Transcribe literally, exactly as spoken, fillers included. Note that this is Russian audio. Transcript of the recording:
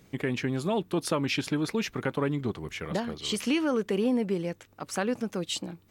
никогда ничего не знал. Тот самый счастливый случай, про который анекдоты вообще да, рассказывают. Да, счастливый лотерейный билет. Абсолютно точно.